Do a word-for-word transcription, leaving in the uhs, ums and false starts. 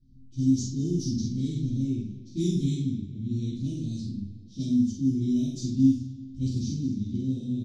til Åsen tilbage på holdet. Stenbanen, og vi havde Konradsen, som skulle leve op til de præstationer, de gjorde over